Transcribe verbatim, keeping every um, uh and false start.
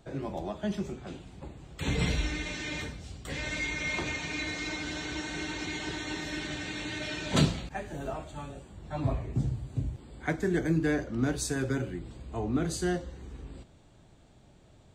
المظله. خلينا نشوف الحل. حتى هالارش هذا كم رخيص. حتى اللي عنده مرسى بري او مرسى